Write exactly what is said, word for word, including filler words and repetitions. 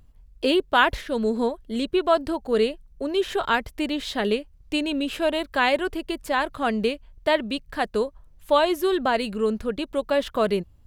এই পাঠসমূহ লিপিবদ্ধ করে ঊনিশশো আটতিরিশ সালে তিনি মিশরের কায়রো থেকে চার খণ্ডে তার বিখ্যাত ফয়জুল বারী গ্রন্থটি প্রকাশ করেন।